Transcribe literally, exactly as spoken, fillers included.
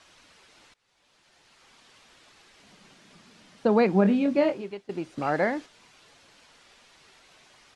So wait, what do you get? You get to be smarter?